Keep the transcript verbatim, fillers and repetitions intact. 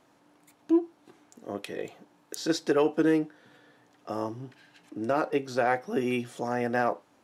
Boop. Okay, assisted opening. Um, not exactly flying out